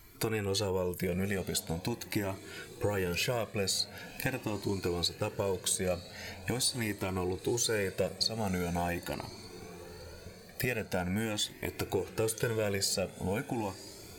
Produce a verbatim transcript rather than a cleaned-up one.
Bostonin osavaltion yliopiston tutkija Brian Sharpless kertoo tuntevansa tapauksia, joissa niitä on ollut useita saman yön aikana. Tiedetään myös, että kohtausten välissä voi kulua